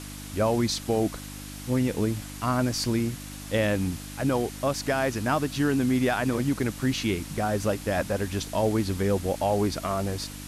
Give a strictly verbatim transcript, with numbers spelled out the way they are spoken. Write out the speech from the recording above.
You always spoke poignantly, honestly, and I know us guys, and now that you're in the media, I know you can appreciate guys like that, that are just always available, always honest,